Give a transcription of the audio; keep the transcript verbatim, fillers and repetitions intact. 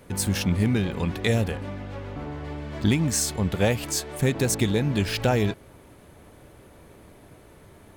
zwischen Himmel und Erde. Links und rechts fällt das Gelände steil